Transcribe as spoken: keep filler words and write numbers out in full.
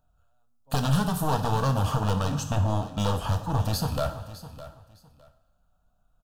كان الهدف هو الدوران حول ما يشبه لوح كرة سلة.